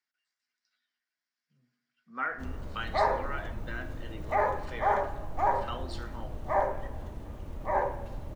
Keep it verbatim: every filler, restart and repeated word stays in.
Martin finds Laura and Beth at a local fair and follows her home.